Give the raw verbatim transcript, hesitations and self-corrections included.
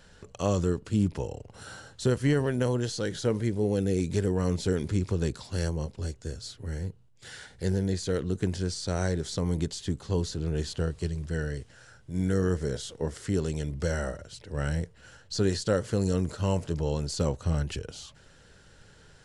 other people. So if you ever notice, like some people, when they get around certain people, they clam up like this, right? And then they start looking to the side. If someone gets too close to them, they start getting very nervous or feeling embarrassed, right? So they start feeling uncomfortable and self-conscious.